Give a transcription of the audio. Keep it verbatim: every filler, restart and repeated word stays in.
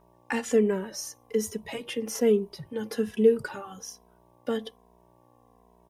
Athernase is the patron saint not of Lucas, but